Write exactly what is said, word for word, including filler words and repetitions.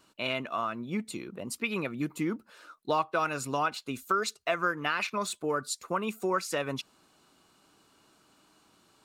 and on YouTube. And speaking of YouTube, Locked On has launched the first ever national sports twenty-four seven